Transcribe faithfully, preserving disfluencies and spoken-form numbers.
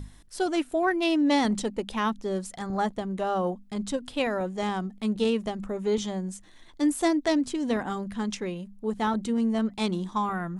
So they four-named men took the captives and let them go, and took care of them, and gave them provisions, and sent them to their own country, without doing them any harm.